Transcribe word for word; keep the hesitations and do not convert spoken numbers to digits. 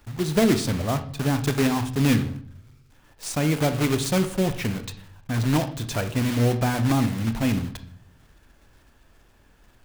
was very similar to that of the afternoon, save that he was so fortunate as not to take any more bad money in payment.